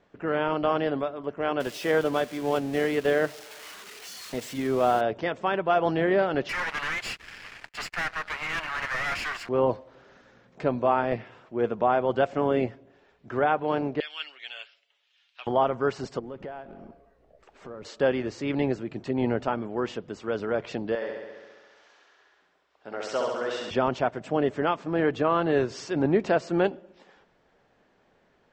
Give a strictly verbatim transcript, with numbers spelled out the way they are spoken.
Look around on you. Look around at a chair. There might be one near you there. If you uh, can't find a Bible near you on a chair within reach, just pop up a hand and one of our ushers will come by with a Bible. Definitely grab one, get one. We're going to have a lot of verses to look at for our study this evening as we continue in our time of worship this Resurrection Day and our celebration. John chapter twenty. If you're not familiar, John is in the New Testament.